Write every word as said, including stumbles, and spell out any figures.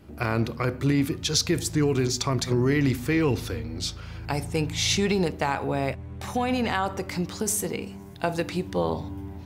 And I believe it just gives the audience time to really feel things. I think shooting it that way, pointing out the complicity of the people